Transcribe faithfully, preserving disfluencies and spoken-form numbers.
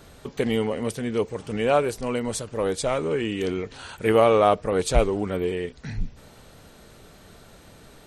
Tenido, hemos tenido oportunidades, no lo hemos aprovechado y el rival ha aprovechado una de